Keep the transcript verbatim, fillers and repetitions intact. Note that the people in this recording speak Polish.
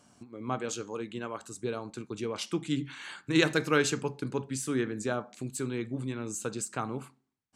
mawia, że w oryginałach to zbiera on tylko dzieła sztuki. Ja tak trochę się pod tym podpisuję, więc ja funkcjonuję głównie na zasadzie skanów.